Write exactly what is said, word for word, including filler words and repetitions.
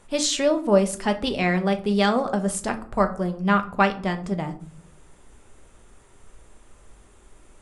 His shrill voice cut the air like the yell of a stuck porkling not quite done to death.